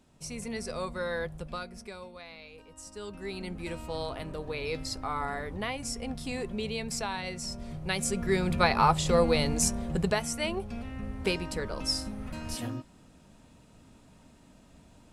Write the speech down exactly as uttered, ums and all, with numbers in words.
Season is over, the bugs go away, it's still green and beautiful, and the waves are nice and cute, medium size, nicely groomed by offshore winds. But the best thing? Baby turtles.